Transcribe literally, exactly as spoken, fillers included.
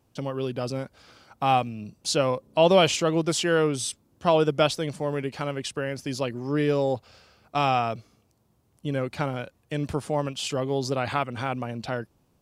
and what really doesn't. Um, so although I struggled this year, it was probably the best thing for me to kind of experience these like real, uh, you know, kind of in performance struggles that I haven't had my entire